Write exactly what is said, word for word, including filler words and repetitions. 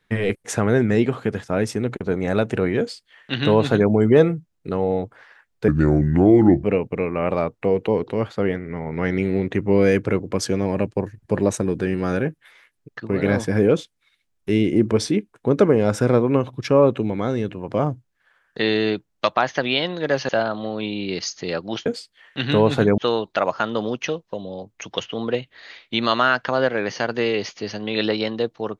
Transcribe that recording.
eh, exámenes médicos que te estaba diciendo que tenía la tiroides, Ujú, todo ujú. salió muy bien, no tenía un nódulo, pero, pero la verdad, todo, todo, todo está bien, no, no hay ningún tipo de preocupación ahora por, por la salud de mi madre, Qué pues bueno. gracias a Dios. Y, y pues sí, cuéntame, hace rato no he escuchado de tu mamá ni de tu papá. Eh, papá está bien, gracias, está muy este, a gusto. ¿Es? Ujú, Todo ujú, salió todo trabajando mucho, como su costumbre. Y mamá acaba de regresar de este San Miguel de Allende